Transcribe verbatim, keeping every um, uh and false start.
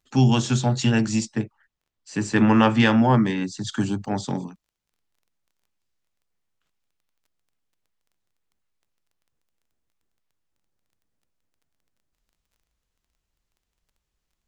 pour se sentir exister. C'est, c'est mon avis à moi, mais c'est ce que je pense en vrai.